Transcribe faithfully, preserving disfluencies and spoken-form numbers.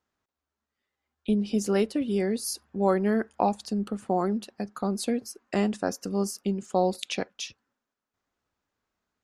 In his later years, Warner often performed at concerts and festivals in Falls Church.